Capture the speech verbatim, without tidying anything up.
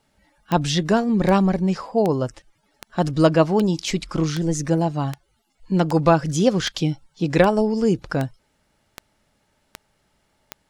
Обжигал мраморный холод. От благовоний чуть кружилась голова. На губах девушки играла улыбка.